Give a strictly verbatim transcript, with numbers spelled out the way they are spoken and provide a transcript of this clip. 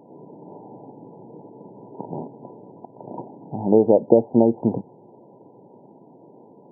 There's that destination